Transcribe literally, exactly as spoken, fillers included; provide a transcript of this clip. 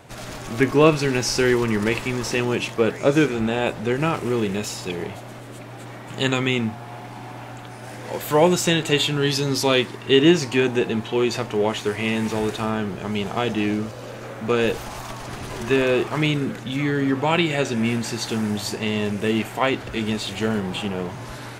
The gloves are necessary when you're making the sandwich, but other than that, they're not really necessary. And I mean, for all the sanitation reasons, like, it is good that employees have to wash their hands all the time. I mean, I do, but the, I mean, your your body has immune systems and they fight against germs, you know.